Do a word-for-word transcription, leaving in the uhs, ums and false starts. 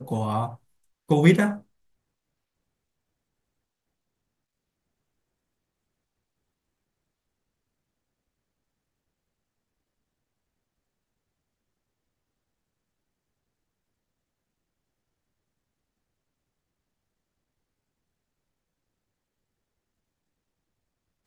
của Covid á.